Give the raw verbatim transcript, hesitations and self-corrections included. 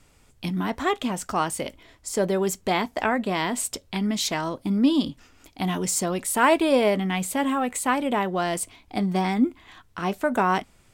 in my podcast closet. So there was Beth, our guest, and Michelle and me. And I was so excited, and I said how excited I was. And then I forgot